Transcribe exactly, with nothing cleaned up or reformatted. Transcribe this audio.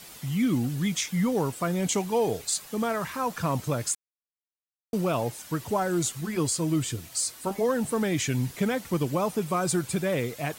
you reach your financial goals, no matter how complex. Wealth requires real solutions. For more information, connect with a wealth advisor today at